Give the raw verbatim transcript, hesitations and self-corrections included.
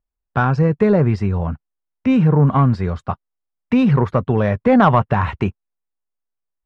pääsee televisioon. Tihrun ansiosta. Tihrusta tulee Tenava-tähti.